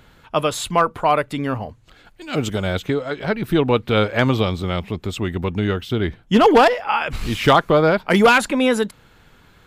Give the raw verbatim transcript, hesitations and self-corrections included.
of a smart product in your home. I was going to ask you, how do you feel about uh, Amazon's announcement this week about New York City? You know what? Uh, you shocked by that? Are you asking me as a...